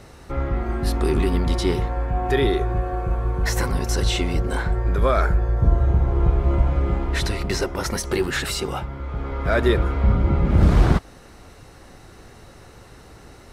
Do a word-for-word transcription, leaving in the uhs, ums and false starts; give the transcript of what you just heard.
С появлением детей. Три. Становится очевидно. Два. Что их безопасность превыше всего. Один.